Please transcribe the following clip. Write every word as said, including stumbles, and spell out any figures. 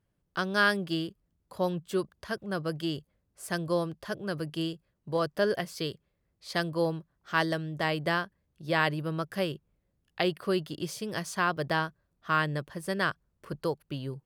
ꯑꯉꯥꯡꯒꯤ ꯈꯣꯡꯆꯨꯞ ꯊꯛꯅꯕꯒꯤ ꯁꯪꯒꯣꯝ ꯊꯛꯅꯕꯒꯤ ꯕꯣꯇꯜ ꯑꯁꯤ ꯁꯪꯒꯣꯝ ꯍꯥꯂꯝꯗꯥꯏꯗ ꯌꯥꯔꯤꯕꯃꯈꯩ ꯑꯩꯈꯣꯏꯒꯤ ꯏꯁꯤꯡ ꯑꯁꯥꯕꯗ ꯍꯥꯟꯅ ꯐꯖꯅ ꯐꯨꯠꯇꯣꯛꯄꯤꯌꯨ꯫